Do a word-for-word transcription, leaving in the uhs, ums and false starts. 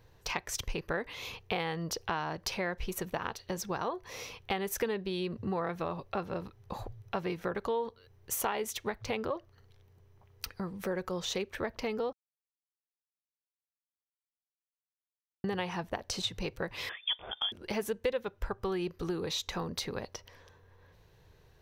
text paper and uh, tear a piece of that as well. And it's going to be more of a, of a, of a vertical sized rectangle or vertical shaped rectangle. And then I have that tissue paper. It has a bit of a purpley bluish tone to it.